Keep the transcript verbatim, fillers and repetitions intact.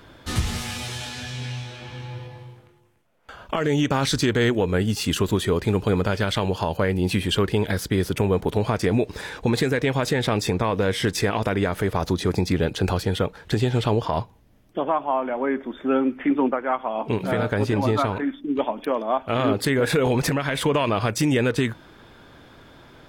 二零一八世界杯，我们一起说足球。听众朋友们，大家上午好，欢迎您继续收听 S B S 中文普通话节目。我们现在电话线上请到的是前澳大利亚非法足球经纪人陈涛先生。陈先生，上午好。早上好，两位主持人、听众，大家好。嗯，非常感谢您今天上午可以睡个好觉了啊。啊，这个是我们前面还说到呢哈，今年的这个。